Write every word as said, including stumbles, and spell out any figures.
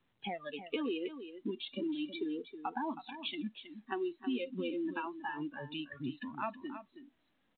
paralytic ileus, which can lead to a bowel obstruction. And we see it when the bowel sounds are decreased or absent.